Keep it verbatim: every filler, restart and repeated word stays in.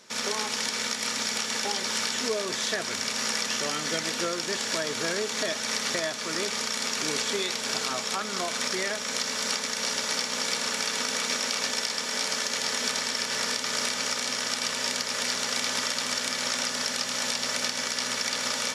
twelve point two oh seven. So I'm going to go this way very carefully. You'll see it, I'll unlock here.